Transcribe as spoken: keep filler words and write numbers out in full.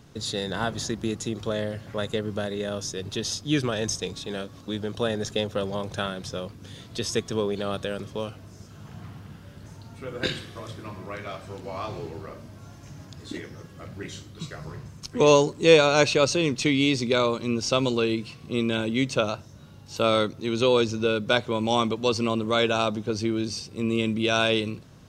And obviously be a team player like everybody else and just use my instincts. You know, we've been playing this game for a long time, so just stick to what we know out there on the floor. Trevor, has Price been on the radar for a while, or uh, is he a, a recent discovery? Well, yeah, actually I seen him two years ago in the Summer League in uh, Utah, so it was always at the back of my mind, but wasn't on the radar because he was in the N B A and